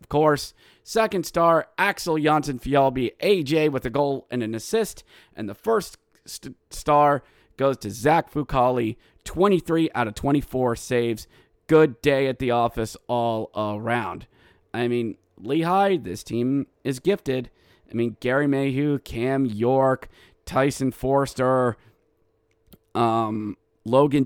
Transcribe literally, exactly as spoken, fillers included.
of course. Second star, Axel Janssen-Fjällby, A J with a goal and an assist. And the first st- star goes to Zach Fucale, twenty-three out of twenty-four saves. Good day at the office all around. I mean, Lehigh, this team is gifted. I mean, Gary Mayhew, Cam York, Tyson Forster, um, Logan